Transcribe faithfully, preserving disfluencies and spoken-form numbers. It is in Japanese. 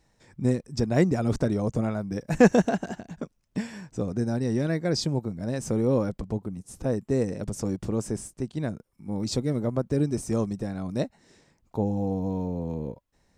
ね、じゃないんで、あのふたりは大人なんでそうで、何は言わないから、しもくんがね、それをやっぱ僕に伝えて、やっぱそういうプロセス的な、もう一生懸命頑張ってるんですよみたいなのをね、こ